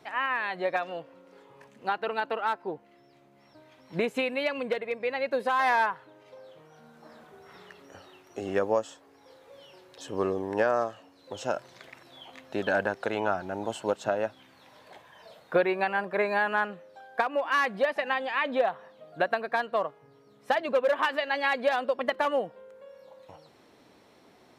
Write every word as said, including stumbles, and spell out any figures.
Aja kamu ngatur-ngatur aku. Di sini yang menjadi pimpinan itu saya. Iya bos. Sebelumnya masa tidak ada keringanan bos buat saya? Keringanan-keringanan. Kamu aja saya nanya aja datang ke kantor. Saya juga berhak saya nanya aja untuk pecat kamu.